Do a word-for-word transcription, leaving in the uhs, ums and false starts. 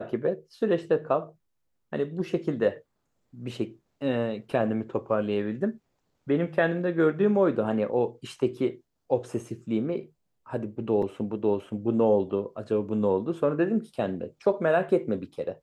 takip et, süreçte kal. Hani bu şekilde bir şey e, kendimi toparlayabildim. Benim kendimde gördüğüm oydu. Hani o işteki obsesifliğimi, hadi bu da olsun, bu da olsun, bu ne oldu, acaba bu ne oldu? Sonra dedim ki kendime, çok merak etme bir kere.